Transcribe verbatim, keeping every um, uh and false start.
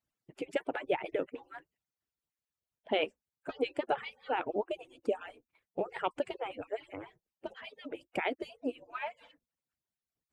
chưa chắc là bà dạy được luôn á. Thiệt, có những cái bà thấy nó là ủa cái gì vậy trời? Ủa nó học tới cái này rồi đó hả? Tôi thấy nó bị cải tiến nhiều quá.